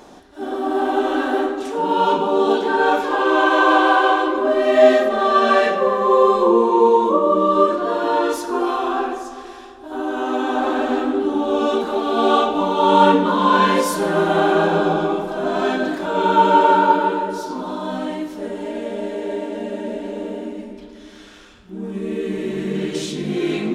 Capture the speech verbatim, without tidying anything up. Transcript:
Wishing